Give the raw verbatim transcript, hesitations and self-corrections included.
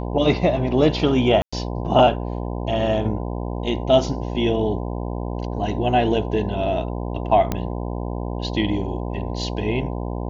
Well, yeah, I mean, literally yes, but um, it doesn't feel like when I lived in a apartment studio in Spain.